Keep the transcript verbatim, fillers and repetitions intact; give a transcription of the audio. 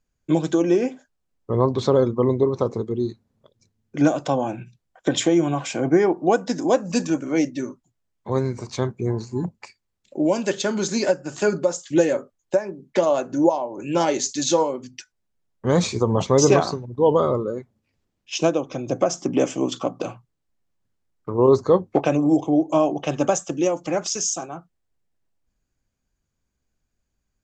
ممكن تقول لي ايه؟ رونالدو سرق البالون دور بتاعت ريبيري. لا طبعا، ما كانش في اي مناقشه. what did what did Ribery do? وين ذا تشامبيونز ليج. Won the Champions League as the third best player. Thank God. Wow, nice, deserved. ماشي، طب ما شنايدر نفس ساعة. الموضوع بقى ولا ايه؟ شنايدر كان the best player في الورلد كاب ده. في الورلد كاب. وكان وك- آه، وكان the best player في نفس السنة.